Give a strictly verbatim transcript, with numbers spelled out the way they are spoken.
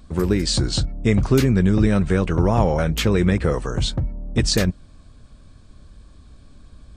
releases, including the newly unveiled Arao and Chili makeovers. It's an